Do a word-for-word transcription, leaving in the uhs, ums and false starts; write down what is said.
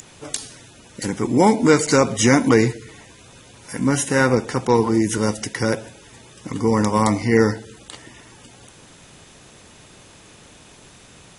And if it won't lift up gently, I must have a couple of leads left to cut. I'm going along here.